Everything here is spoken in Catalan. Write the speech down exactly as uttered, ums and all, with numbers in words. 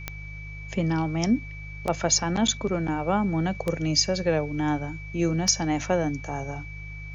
Finalment, la façana es coronava amb una cornisa esgraonada i una sanefa dentada.